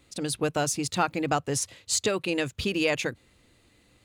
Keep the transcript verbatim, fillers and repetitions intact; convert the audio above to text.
is with us. He's talking about this stoking of pediatric